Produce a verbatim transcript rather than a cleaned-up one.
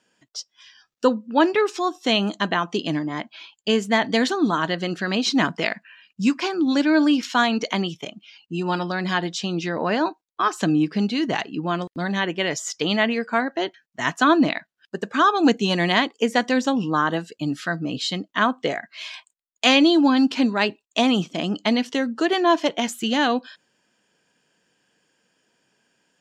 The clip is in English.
The wonderful thing about the internet is that there's a lot of information out there. You can literally find anything. You want to learn how to change your oil? Awesome, you can do that. You want to learn how to get a stain out of your carpet? That's on there. But the problem with the internet is that there's a lot of information out there. Anyone can write anything, and if they're good enough at S E O,